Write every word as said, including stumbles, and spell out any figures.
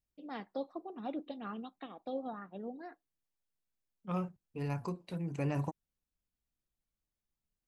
Nhưng mà tôi không có nói được cho nó nó cãi tôi hoài luôn á. Ờ, vậy là cô vậy là